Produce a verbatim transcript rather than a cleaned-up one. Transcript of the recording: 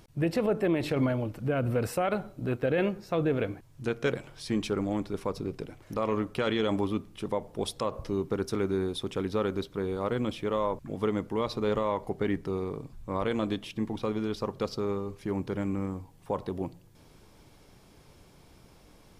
De ce vă temeți cel mai mult? De adversar, de teren sau de vreme? De teren, sincer, în momentul de față de teren. Dar chiar ieri am văzut ceva postat pe rețele de socializare despre arenă și era o vreme ploioasă, dar era acoperită arena, deci din punctul de vedere s-ar putea să fie un teren foarte bun.